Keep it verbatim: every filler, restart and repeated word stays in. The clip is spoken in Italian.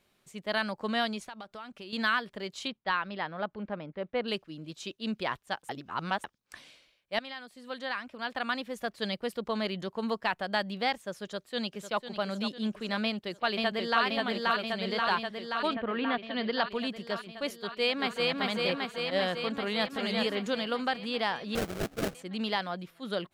Si terranno come ogni sabato anche in altre città. A Milano l'appuntamento è per le quindici in piazza Salibamba. E a Milano si svolgerà anche un'altra manifestazione questo pomeriggio convocata da diverse associazioni che si occupano di inquinamento e qualità dell'aria contro l'inazione della politica su questo tema e contro l'inazione di Regione Lombardia. Ieri di Milano ha diffuso alcuni